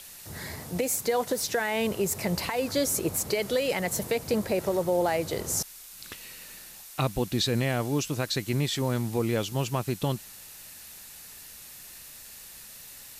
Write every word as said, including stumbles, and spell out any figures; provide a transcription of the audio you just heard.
This Delta strain is contagious, it's deadly and it's affecting people of all ages. Από τις εννέα Αυγούστου θα ξεκινήσει ο εμβολιασμός μαθητών